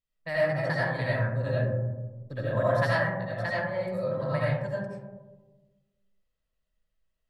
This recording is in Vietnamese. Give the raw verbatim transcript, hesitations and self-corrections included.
Thế em thử sách như nào, tôi định tôi định đổi đọc sách á, để đọc sách thấy kiểu nó quen thích thích.